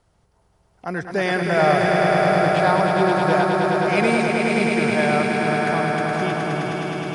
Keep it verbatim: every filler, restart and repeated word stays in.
Understand uh, the challenges that any teacher has when it comes to teaching